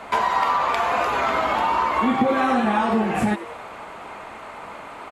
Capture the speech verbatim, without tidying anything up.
We put out an album ten